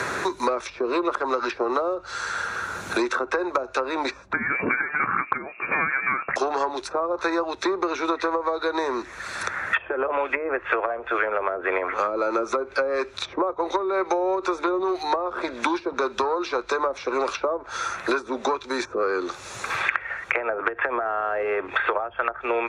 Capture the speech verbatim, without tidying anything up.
מאפשרים לכם לראשונה להתחתן באתרים תחום המוצר התיירותי ברשות הטבע והגנים. שלום אודי וצהריים טובים למאזינים. אהלן, אז תשמע, קודם כל בואו תסביר לנו מה החידוש הגדול שאתם מאפשרים עכשיו לזוגות בישראל. כן, אז בעצם הבשורה שאנחנו